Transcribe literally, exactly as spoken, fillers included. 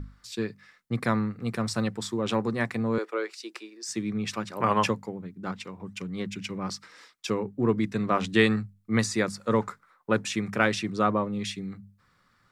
ste nikam, nikam sa neposúvaš, alebo nejaké nové projektíky si vymýšľať, alebo ano. čokoľvek, dačo, čo, niečo, čo vás, čo urobí ten váš deň, mesiac, rok lepším, krajším, zábavnejším.